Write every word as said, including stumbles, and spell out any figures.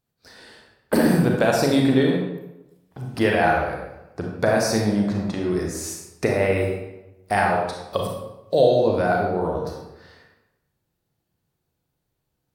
The best thing you can do, get out of it. The best thing you can do is stay out of all of that world.